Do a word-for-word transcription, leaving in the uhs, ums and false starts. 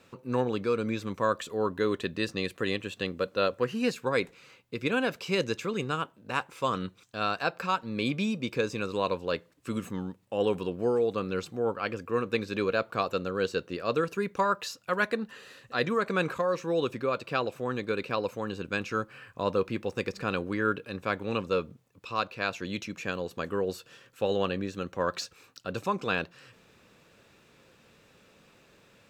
normally go to amusement parks or go to Disney. It's pretty interesting, but uh, but he is right. If you don't have kids, it's really not that fun. Uh, Epcot, maybe, because, you know, there's a lot of, like, food from all over the world, and there's more, I guess, grown-up things to do at Epcot than there is at the other three parks, I reckon. I do recommend Cars World. If you go out to California, go to California's Adventure, although people think it's kind of weird. In fact, one of the podcasts or YouTube channels my girls follow on amusement parks, uh, Defunctland,